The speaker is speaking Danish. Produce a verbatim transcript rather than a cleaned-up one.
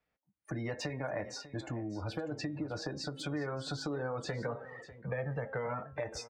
Fordi jeg tænker, at hvis du har svært ved at tilgive dig selv, så, så, vil jeg jo, så sidder jeg jo og tænker, hvad er det, der gør, at